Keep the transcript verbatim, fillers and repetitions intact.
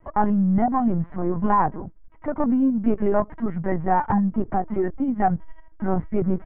ali ne volim svoju vladu. Kako bi izbjegli optužbe za antipatriotizam, prosvjednici